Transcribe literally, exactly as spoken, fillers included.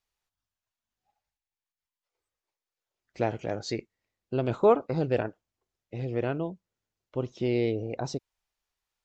Claro, claro, sí. Lo mejor es el verano. Es el verano porque hace